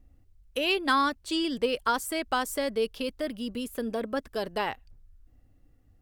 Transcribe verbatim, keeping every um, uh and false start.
एह् नांऽ झील दे आस्सै पास्सै दे खेतर गी बी संदर्भत करदा ऐ।